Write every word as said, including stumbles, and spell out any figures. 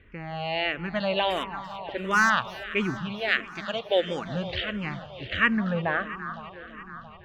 แกไม่เป็นไรหรอกฉันว่าแกอยู่ที่เนี่ยแกก็ได้โปรโมทเลื่อนขั้นไงอีกขั้นหนึ่งเลยนะ